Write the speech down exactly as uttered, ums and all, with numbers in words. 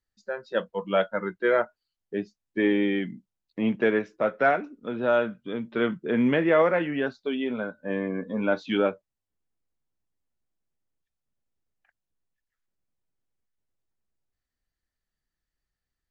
distancia por la carretera este, interestatal, o sea, entre, en media hora yo ya estoy en la, en, en la ciudad.